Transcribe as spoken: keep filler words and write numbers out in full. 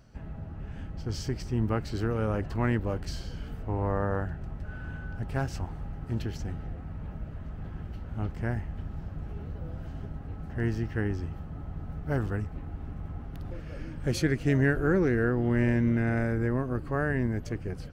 So sixteen bucks is really like twenty bucks for a castle. Interesting. Okay. Crazy, crazy. Bye, everybody. I should have came here earlier when uh, they weren't requiring the tickets.